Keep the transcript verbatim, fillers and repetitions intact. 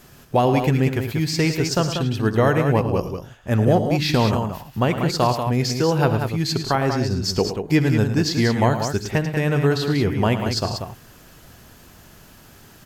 While we can make a few safe assumptions regarding what will and won't be shown off, Microsoft may still have a few surprises in store, given that this year marks the tenth anniversary of Microsoft.